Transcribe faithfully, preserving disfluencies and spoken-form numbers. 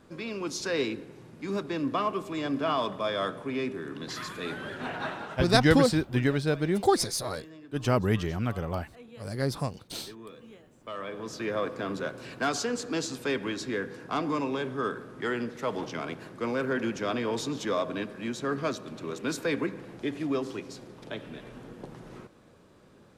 Bean would say, you have been bountifully endowed by our creator, Missus Faber. Uh, did, you ever see, did you ever see that video? Of course I saw it. Good job, Ray J. I'm not going to lie. Oh, that guy's hung. It would. Yes. All right, we'll see how it comes out. Now, since Missus Faber is here, I'm going to let her, you're in trouble, Johnny. I'm going to let her do Johnny Olson's job and introduce her husband to us. Miss Faber, if you will, please. Thank you, ma'am.